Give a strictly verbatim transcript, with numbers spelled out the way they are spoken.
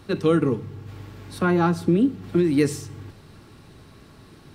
the third row. So I asked me, I mean, yes.